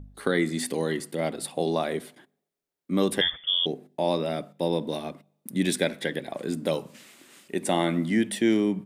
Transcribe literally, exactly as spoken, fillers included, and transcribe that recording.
crazy stories throughout his whole life. Military, all that, blah, blah, blah. You just got to check it out. It's dope. It's on YouTube.